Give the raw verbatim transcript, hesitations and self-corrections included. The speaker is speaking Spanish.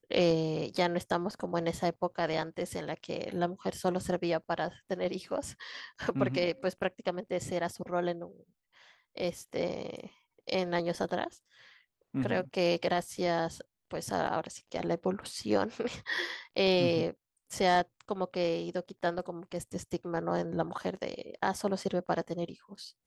Eh, ya no estamos como en esa época de antes en la que la mujer solo servía para tener hijos, Ujú. porque pues prácticamente ese era su rol en un, este, en años atrás. Creo Ujú. que gracias, pues a- ahora sí que a la evolución, Ujú. eh, se ha como que ido quitando como que este estigma, ¿no? En la mujer de, ah, solo sirve para tener hijos.